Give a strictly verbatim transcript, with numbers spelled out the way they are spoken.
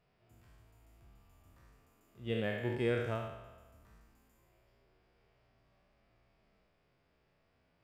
ये MacBook air था।